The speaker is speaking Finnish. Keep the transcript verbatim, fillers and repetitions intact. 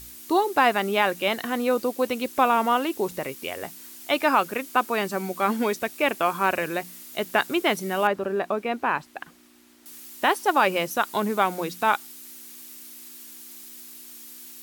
Tuon päivän jälkeen hän joutuu kuitenkin palaamaan likusteritielle, eikä Hagrid tapojensa mukaan muista kertoa Harrylle, että miten sinne laiturille oikein päästään. Tässä vaiheessa on hyvä muistaa,